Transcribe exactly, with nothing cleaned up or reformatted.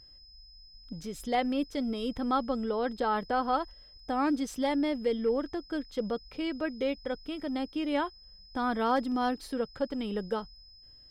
जिसलै में चेन्नई थमां बैंगलोर जा'रदा हा तां जिसलै में वेल्लोर तक्कर चबक्खे बड्डे ट्रक्कें कन्नै घिरेआ तां राजमार्ग सुरक्खत नेईं लग्गा।